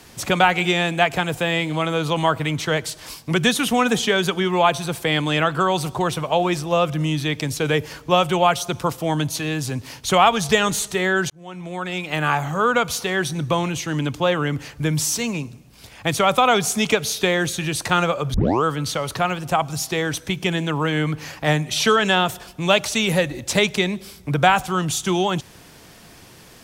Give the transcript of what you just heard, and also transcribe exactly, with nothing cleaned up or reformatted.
Let's come back again, that kind of thing, one of those little marketing tricks. But this was one of the shows that we would watch as a family. And our girls, of course, have always loved music. And so they love to watch the performances. And so I was downstairs one morning and I heard upstairs in the bonus room, in the playroom, them singing. And so I thought I would sneak upstairs to just kind of observe. And so I was kind of at the top of the stairs, peeking in the room. And sure enough, Lexi had taken the bathroom stool and